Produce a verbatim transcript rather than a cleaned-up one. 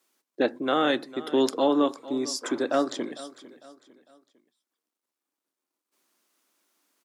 That night he told all of this to the alchemist.